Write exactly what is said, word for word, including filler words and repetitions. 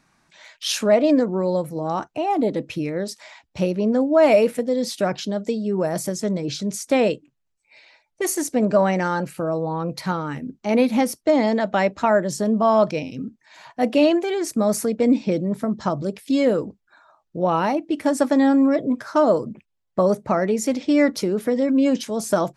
shredding the rule of law, and, it appears, paving the way for the destruction of the U S as a nation-state. This has been going on for a long time, and it has been a bipartisan ballgame, a game that has mostly been hidden from public view. Why? Because of an unwritten code both parties adhere to for their mutual self